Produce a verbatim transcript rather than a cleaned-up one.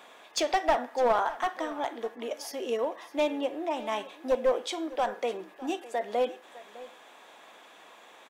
Chịu tác động của áp cao lạnh lục địa suy yếu nên những ngày này nhiệt độ chung toàn tỉnh nhích dần lên.